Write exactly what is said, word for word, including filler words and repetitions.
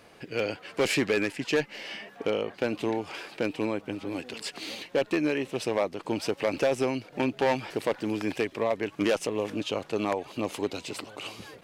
vor fi benefice pentru, pentru noi, pentru noi toți. Iar tinerii trebuie să vadă cum se plantează un, un pom, că foarte mulți dintre ei probabil în viața lor niciodată n-au, n-au făcut acest lucru.